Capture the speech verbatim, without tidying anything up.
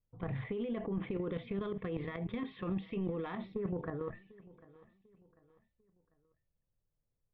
El perfil i la configuració del paisatge són singulars i evocadors.